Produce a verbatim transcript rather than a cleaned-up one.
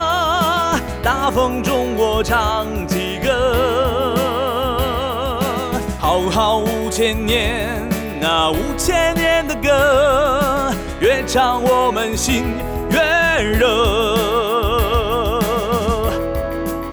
大风中我唱起歌，浩浩五千年，那五千年的歌，越唱我们心越热。